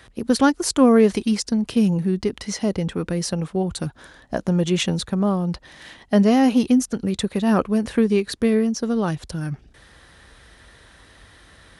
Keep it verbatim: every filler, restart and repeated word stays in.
It was like the story of the Eastern king who dipped his head into a basin of water at the magician's command, and ere he instantly took it out went through the experience of a lifetime.